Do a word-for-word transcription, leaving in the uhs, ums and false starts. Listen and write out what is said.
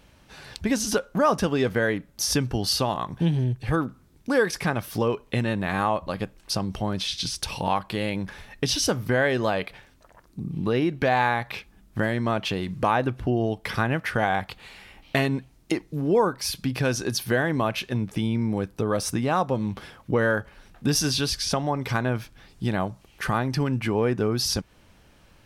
Because it's a, relatively a very simple song. Mm-hmm. Her lyrics kind of float in and out. Like at some points she's just talking. It's just a very like laid back, very much a by the pool kind of track. And it works because it's very much in theme with the rest of the album, where this is just someone kind of, you know, trying to enjoy those sim-